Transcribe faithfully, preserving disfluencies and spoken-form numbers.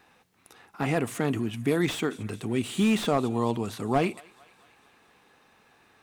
I had a friend who was very certain that the way he saw the world was the right